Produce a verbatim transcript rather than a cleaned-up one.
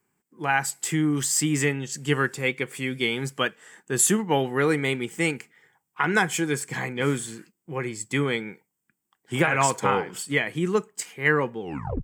last two seasons, give or take a few games, but the Super Bowl really made me think, I'm not sure this guy knows what he's doing. He got at all times. Yeah, he looked terrible.